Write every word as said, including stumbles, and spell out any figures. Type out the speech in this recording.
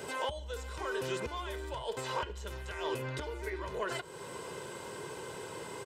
All this carnage is my fault. Hunt him down. Don't be remorseful.